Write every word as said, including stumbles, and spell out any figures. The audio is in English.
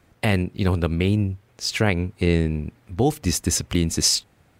And, you know, the main strength in both these disciplines is